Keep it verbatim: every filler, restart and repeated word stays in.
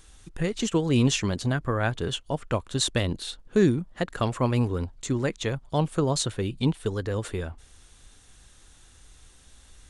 He purchased all the instruments and apparatus of Doctor Spence, who had come from England to lecture on philosophy in Philadelphia.